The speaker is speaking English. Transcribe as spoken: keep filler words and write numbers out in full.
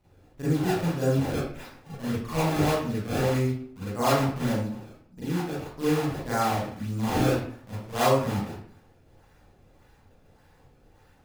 Significant in the commonwealth in the prairie, in the garden plains, beneath the clear sky, in miles of thousands